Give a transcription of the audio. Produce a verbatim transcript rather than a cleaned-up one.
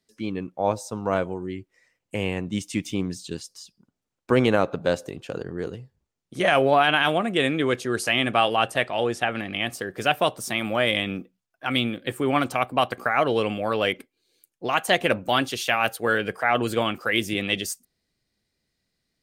being an awesome rivalry, and these two teams just bringing out the best in each other, really. Yeah, well, and I want to get into what you were saying about La Tech always having an answer, because I felt the same way. And I mean, if we want to talk about the crowd a little more, like La Tech had a bunch of shots where the crowd was going crazy and they just